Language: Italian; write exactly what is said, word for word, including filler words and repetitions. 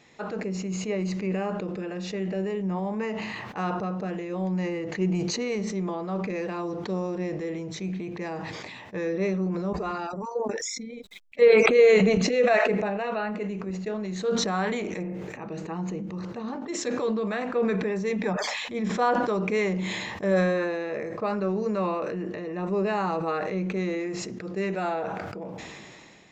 Il fatto che si sia ispirato per la scelta del nome a Papa Leone tredicesimo, no? Che era autore dell'enciclica eh, Rerum Novarum, sì, che, che diceva che parlava anche di questioni sociali eh, abbastanza importanti, secondo me, come per esempio il fatto che eh, quando uno eh, lavorava e che si poteva...